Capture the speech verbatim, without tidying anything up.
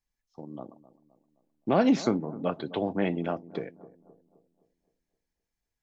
そんなの。何すんのだって透明になって。